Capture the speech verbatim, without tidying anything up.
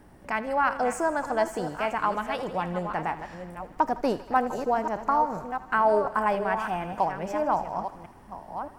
การที่ว่าเออเสื้อมันคนละสีแกจะเอามาให้อีกวันหนึ่งแต่แบบปกติมันควรจะต้องเอาอะไรมาแทนก่อนไม่ใช่หรอ